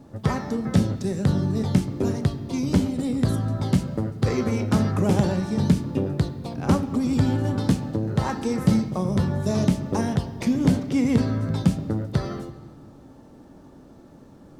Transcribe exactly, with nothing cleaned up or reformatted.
Why don't you tell it like it is? Baby, I'm crying, I'm grieving. I gave you all that I could give.